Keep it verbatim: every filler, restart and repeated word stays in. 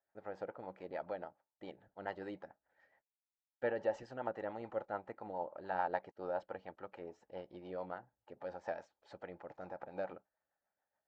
el profesor como que diría, bueno, tin, una ayudita. Pero ya si es una materia muy importante como la, la que tú das, por ejemplo, que es eh, idioma, que pues, o sea, es súper importante aprenderlo.